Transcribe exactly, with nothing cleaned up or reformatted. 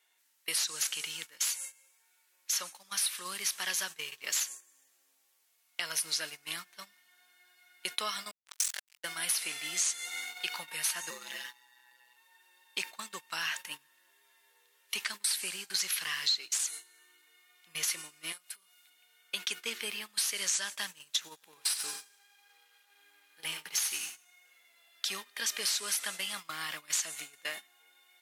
Pessoas queridas são como as flores para as abelhas. Elas nos alimentam e tornam nossa vida mais feliz e compensadora. E quando partem, ficamos feridos e frágeis, nesse momento em que deveríamos ser exatamente o oposto. Lembre-se que outras pessoas também amaram essa vida